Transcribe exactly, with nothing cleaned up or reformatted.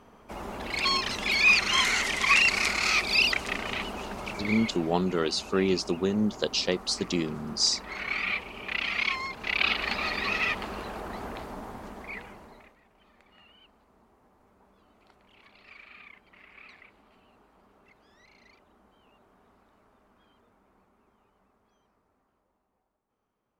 Seem to wander as free as the wind that shapes the dunes.